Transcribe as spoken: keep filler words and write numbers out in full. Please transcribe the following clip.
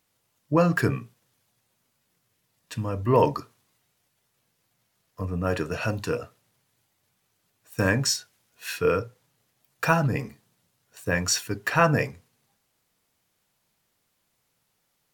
Welcome to my blog on the Night of the Hunter. Thanks for coming. Thanks for coming.